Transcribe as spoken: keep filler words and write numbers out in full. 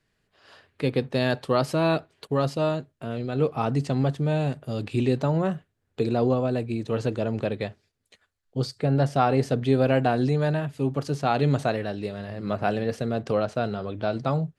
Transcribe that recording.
क्या कहते हैं, थोड़ा सा थोड़ा सा अ, मान लो आधी चम्मच में अ, घी लेता हूँ मैं, पिघला हुआ वाला घी थोड़ा सा गर्म करके। उसके अंदर सारी सब्जी वगैरह डाल दी मैंने, फिर ऊपर से सारे मसाले डाल दिए मैंने। मसाले में जैसे मैं थोड़ा सा नमक डालता हूँ,